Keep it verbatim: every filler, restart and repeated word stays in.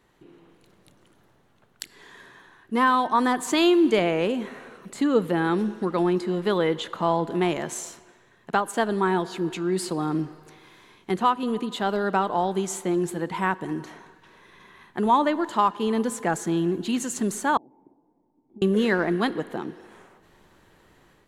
Now, on that same day, two of them were going to a village called Emmaus, about seven miles from Jerusalem, and talking with each other about all these things that had happened. And while they were talking and discussing, Jesus himself came near and went with them.